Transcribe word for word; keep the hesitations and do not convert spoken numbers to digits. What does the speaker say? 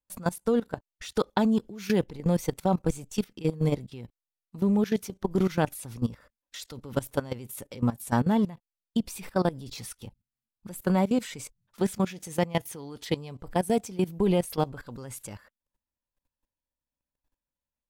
настолько, что они уже приносят вам позитив и энергию. Вы можете погружаться в них, чтобы восстановиться эмоционально и психологически. Восстановившись, вы сможете заняться улучшением показателей в более слабых областях.